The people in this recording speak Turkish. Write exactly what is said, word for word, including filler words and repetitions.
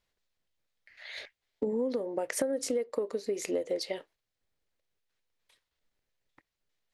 Oğlum bak sana çilek kokusu izleteceğim.